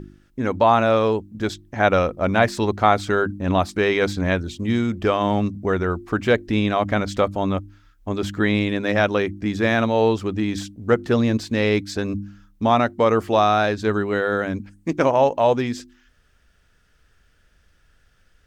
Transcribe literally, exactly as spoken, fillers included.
you know, Bono just had a, a nice little concert in Las Vegas and had this new dome where they're projecting all kind of stuff on the on the screen, and they had like these animals with these reptilian snakes and monarch butterflies everywhere, and you know all all these